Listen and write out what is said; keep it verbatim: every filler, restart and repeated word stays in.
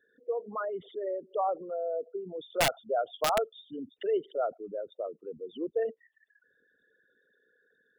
Tot mai se toarnă primul strat de asfalt, sunt trei straturi de asfalt prevăzute.